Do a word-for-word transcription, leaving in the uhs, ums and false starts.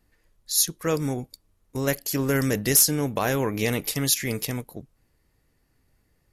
Supramolecular medicinal, bioorganic chemistry and chemical